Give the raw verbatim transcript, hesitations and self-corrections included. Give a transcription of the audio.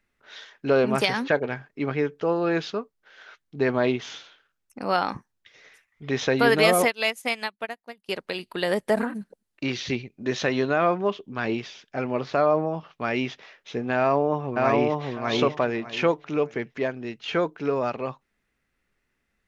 Lo demás es Ya, chacra. Imagínate todo eso de maíz. wow. Podría Desayunaba, ser la escena para cualquier película de terror. y sí, desayunábamos maíz, almorzábamos maíz, cenábamos maíz, Dábamos maíz, sopa de maíz. choclo, pepián de choclo, arroz